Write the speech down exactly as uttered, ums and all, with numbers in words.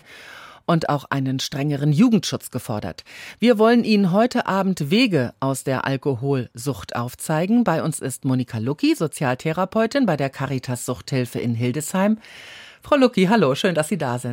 Und auch einen strengeren Jugendschutz gefordert. Wir wollen Ihnen heute Abend Wege aus der Alkoholsucht aufzeigen. Bei uns ist Monika Lucki, Sozialtherapeutin bei der Caritas Suchthilfe in Hildesheim. Frau Lucki, hallo, schön, dass Sie da sind.